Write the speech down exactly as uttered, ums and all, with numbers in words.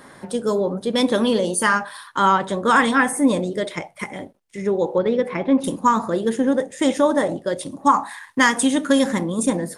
这个我们这边整理了一下，呃，整个二零二四年的一个财财。就是我国的一个财政情况和一个税收的税收的一个情况，那其实可以很明显的